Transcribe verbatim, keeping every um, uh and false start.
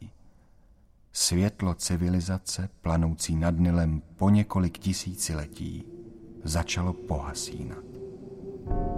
Světlo civilizace, planoucí nad Nilem po několik tisíciletí, začalo pohasínat.